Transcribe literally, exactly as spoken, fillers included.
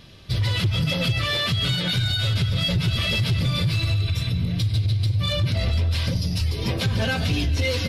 पीछे